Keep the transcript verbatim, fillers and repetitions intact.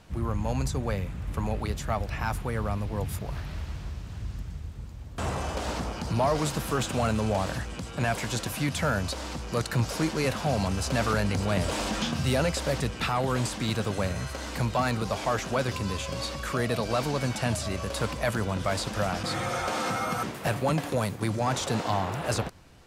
We were moments away from what we had traveled halfway around the world for. Mar was the first one in the water, and after just a few turns, looked completely at home on this never-ending wave. The unexpected power and speed of the wave, combined with the harsh weather conditions, created a level of intensity that took everyone by surprise. At one point, we watched in awe as a